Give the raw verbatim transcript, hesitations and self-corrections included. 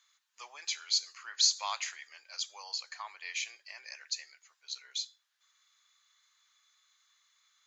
The winters improve spa treatment as well as accommodation and entertainment for visitors.